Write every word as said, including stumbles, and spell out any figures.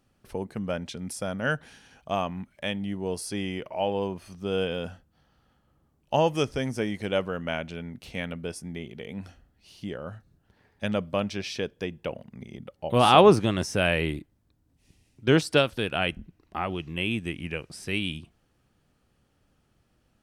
full convention center, um, and you will see all of the all of the things that you could ever imagine cannabis needing here, and a bunch of shit they don't need. Also. Well, I was gonna say there's stuff that I I would need that you don't see